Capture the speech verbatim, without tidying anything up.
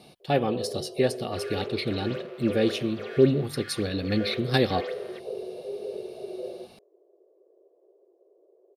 Taiwan ist das erste asiatische Land, in welchem homosexuelle Menschen heiraten.